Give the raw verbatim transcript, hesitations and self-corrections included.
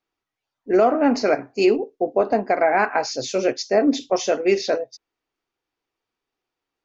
L'òrgan selectiu ho pot encarregar a assessors externs o servir-se d'experts.